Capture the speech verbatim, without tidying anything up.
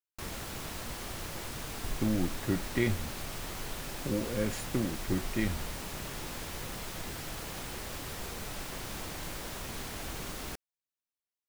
Storturtig. Hon är storturtig.